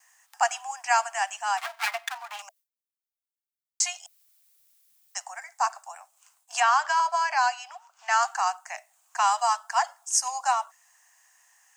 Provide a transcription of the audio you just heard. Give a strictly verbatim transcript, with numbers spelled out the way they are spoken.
பதிமூன்றாவது அதிகாரம் அடக்கமுடைமை குறள் பார்க்க போறோம். யாகாவாராயினும் நா காக்க காவாக்கால் சோகா